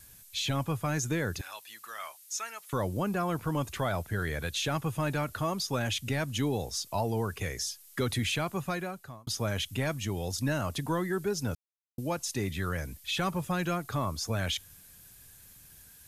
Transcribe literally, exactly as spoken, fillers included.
Shopify's there to help you grow. Sign up for a one dollar per month trial period at shopify.com slash gabjewels, all lowercase. Go to shopify.com slash gabjewels now to grow your business. What stage you're in. Shopify.com slash